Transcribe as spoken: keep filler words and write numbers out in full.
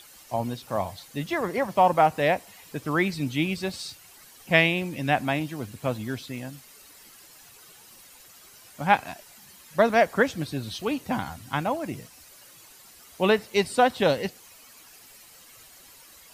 on this cross. Did you ever, you ever thought about that? That the reason Jesus came in that manger was because of your sin? Well, how, Brother Matt, Christmas is a sweet time. I know it is. Well, it's it's such a it's